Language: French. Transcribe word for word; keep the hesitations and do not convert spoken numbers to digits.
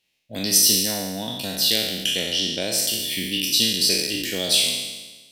On estime néanmoins qu'un tiers du clergé basque fut victime de cette épuration.